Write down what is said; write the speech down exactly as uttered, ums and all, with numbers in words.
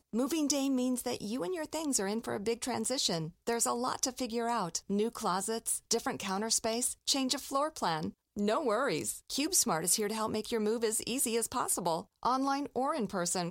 Moving day means that you and your things are in for a big transition. There's a lot to figure out. New closets, different counter space, change of floor plan. No worries. CubeSmart is here to help make your move as easy as possible, online or in person,